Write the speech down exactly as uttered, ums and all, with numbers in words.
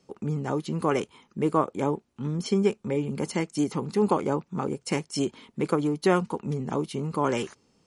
面扭轉過嚟，美國有五千億美元嘅赤字，同中國有貿易赤字，美國要將局面扭轉過嚟。